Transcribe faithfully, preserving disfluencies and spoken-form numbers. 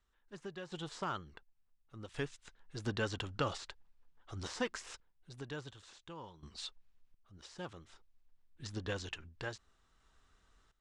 is the desert of sand, and the fifth is the desert of dust, and the sixth is the desert of stones, and the seventh is the desert of des-